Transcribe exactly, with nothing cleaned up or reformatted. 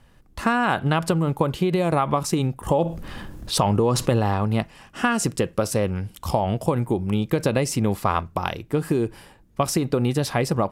ถ้านับจำนวนคนที่ได้รับวัคซีนครบสองโดสไปแล้วเนี่ย ห้าสิบเจ็ดเปอร์เซ็นต์ ของคนกลุ่มนี้ก็จะได้ซิโนฟาร์มไปก็คือวัคซีนตัวนี้จะใช้สำหรับ